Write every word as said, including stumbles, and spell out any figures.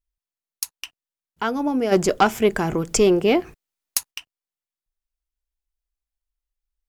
Ang'o momiyo Jo-Afrika rotenge?